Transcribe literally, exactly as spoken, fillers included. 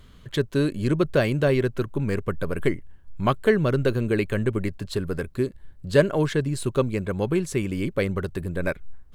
ஒரு லட்சத்து இருபத்து ஐந்தாயிரத்திற்கும் மேற்பட்டவர்கள் மக்கள் மருந்தகங்களை கண்டுபிடித்துச் செல்வதற்கு ஜன்ஔஷதி சுகம் என்ற மொபைல் செயலியை பயன்படுத்துகின்றனர்.